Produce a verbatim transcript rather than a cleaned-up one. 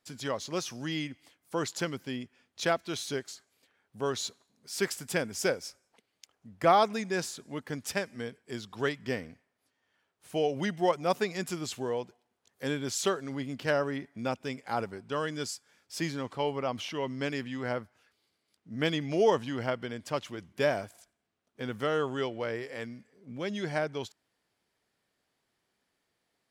since you are. So let's read First Timothy chapter six, verse six to ten. It says, godliness with contentment is great gain. For we brought nothing into this world, and it is certain we can carry nothing out of it. During this season of COVID, I'm sure many of you have, many more of you have been in touch with death in a very real way. And when you had those